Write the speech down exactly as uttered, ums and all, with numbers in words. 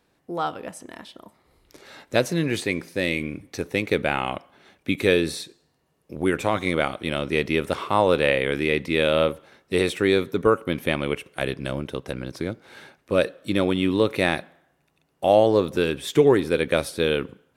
love Augusta National. That's an interesting thing to think about, because we're talking about, you know, the idea of the holiday or the idea of the history of the Berkman family, which I didn't know until ten minutes ago. But, you know, when you look at all of the stories that Augusta